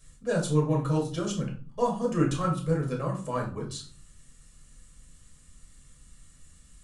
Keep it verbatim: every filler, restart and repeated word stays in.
That's what one calls judgment. A hundred times better than our fine wits.